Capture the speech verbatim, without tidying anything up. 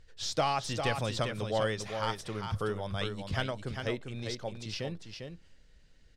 Starts is definitely something the Warriors have to improve on. They you cannot compete in this competition